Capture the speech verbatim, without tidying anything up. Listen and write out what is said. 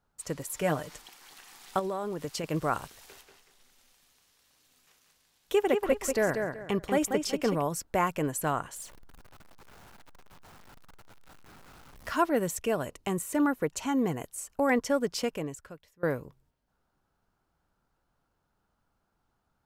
to the skillet, along with the chicken broth. Give it a, Give quick, it a quick stir, stir and place, and place the chicken, chicken rolls back in the sauce. Cover the skillet and simmer for ten minutes or until the chicken is cooked through.